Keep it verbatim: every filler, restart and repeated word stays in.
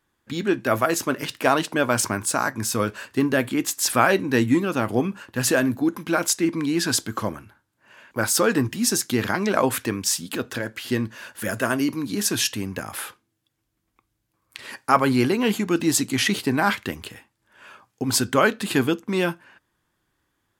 Bibel, da weiß man echt gar nicht mehr, was man sagen soll, denn da geht es zweiten der Jünger darum, dass sie einen guten Platz neben Jesus bekommen. Was soll denn dieses Gerangel auf dem Siegertreppchen, wer da neben Jesus stehen darf? Aber je länger ich über diese Geschichte nachdenke, umso deutlicher wird mir,